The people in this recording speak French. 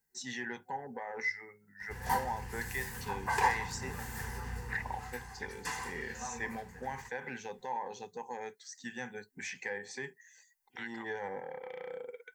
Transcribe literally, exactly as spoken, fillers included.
Si j'ai le temps, bah, je, je prends un bucket euh, K F C. En fait, euh, c'est, c'est mon point faible. J'adore, j'adore euh, tout ce qui vient de, de chez K F C. Et, D'accord. euh,